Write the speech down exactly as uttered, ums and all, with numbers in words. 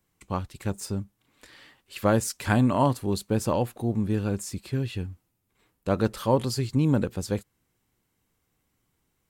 sprach die Katze. »Ich weiß keinen Ort, wo es besser aufgehoben wäre als die Kirche. Da getraut es sich niemand, etwas weg.